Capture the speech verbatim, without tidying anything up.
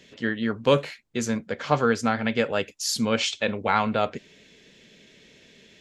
your your book isn't, the cover is not going to get like smushed and wound up